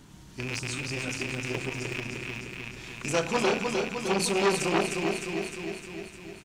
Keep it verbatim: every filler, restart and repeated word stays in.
Wir müssen zusehen, dass wir das Dieser Kunde funktioniert so,